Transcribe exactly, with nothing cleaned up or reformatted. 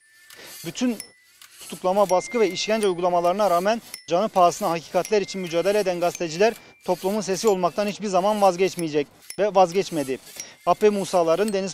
Bütün tutuklama, baskı ve işkence uygulamalarına rağmen canı pahasına hakikatler için mücadele eden gazeteciler toplumun sesi olmaktan hiçbir zaman vazgeçmeyecek ve vazgeçmedi. Happe Musaların, Deniz